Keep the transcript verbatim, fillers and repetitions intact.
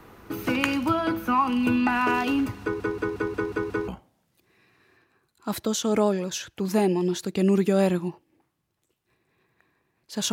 Αυτός ο ρόλος του δαίμονα στο καινούριο έργο.